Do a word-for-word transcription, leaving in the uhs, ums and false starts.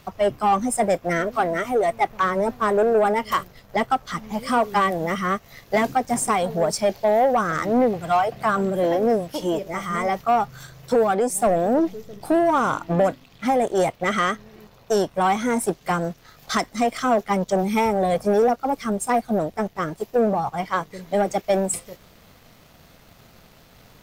เอาไปกรองให้เสด็จน้ำก่อนนะให้เหลือแต่ปลาเนื้อปลาล้วนๆนะคะแล้วก็ผัดให้เข้ากันนะคะแล้วก็จะใส่หัวไชโป๊หวานหนึ่งร้อยกรัมหรือหนึ่งขีดนะคะแล้วก็ถั่วลิสงคั่วบดให้ละเอียดนะคะอีกหนึ่งร้อยห้าสิบกรัมผัดให้เข้ากันจนแห้งเลยทีนี้เราก็ไปทำไส้ขนมต่างๆที่กุ้งบอกเลยค่ะไม่ว่าจะเป็น